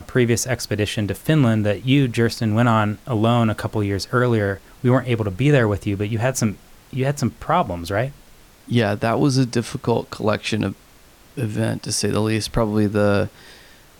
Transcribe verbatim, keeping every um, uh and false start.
previous expedition to Finland that you, Jersten, went on alone a couple years earlier. We weren't able to be there with you, but you had some you had some problems, right? Yeah, that was a difficult collection of event, to say the least. Probably the